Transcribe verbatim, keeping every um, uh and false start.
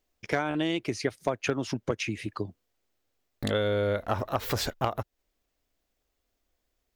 cane che si affacciano sul Pacifico. Eh, aff- aff-